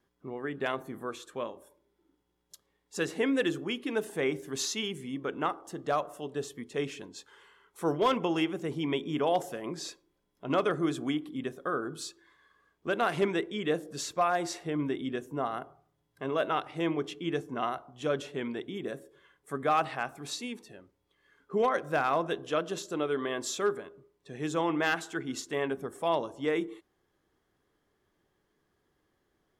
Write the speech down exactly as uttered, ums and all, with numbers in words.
And we'll read down through verse twelve. It says, "Him that is weak in the faith receive ye, but not to doubtful disputations. For one believeth that he may eat all things, another who is weak eateth herbs. Let not him that eateth despise him that eateth not, and let not him which eateth not judge him that eateth, for God hath received him. Who art thou that judgest another man's servant? To his own master he standeth or falleth. Yea,